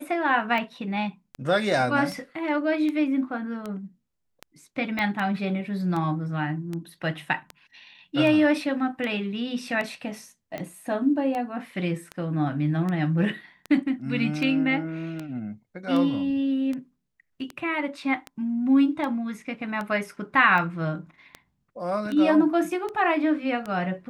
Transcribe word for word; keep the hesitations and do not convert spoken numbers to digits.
sei lá, vai que, né? Eu Variar, né? gosto, é, eu gosto de vez em quando experimentar uns gêneros novos lá no Spotify. E aí eu Aham. achei uma playlist, eu acho que é, é Samba e Água Fresca o nome, não lembro. Bonitinho, né? Hum, legal o nome. E, e, cara, tinha muita música que a minha avó escutava. Ah, E eu não legal. consigo parar de ouvir agora,